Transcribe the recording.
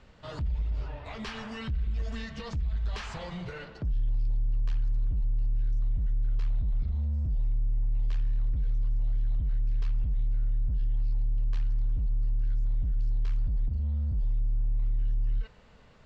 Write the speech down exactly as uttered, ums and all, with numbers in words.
And we will end your week just like a Sunday.